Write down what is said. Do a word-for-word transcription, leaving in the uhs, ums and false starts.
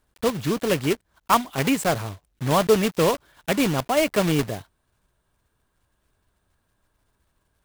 ᱡᱩᱛ ᱞᱟᱹᱜᱤᱫ ᱟᱢ ᱟᱹᱰᱤ ᱥᱟᱨᱦᱟᱣ ᱾ ᱱᱚᱣᱟ ᱫᱚ ᱱᱤᱛᱚᱜ ᱟᱹᱰᱤ ᱱᱟᱯᱟᱭᱮ ᱠᱟᱹᱢᱤᱭᱮᱫᱟ ᱾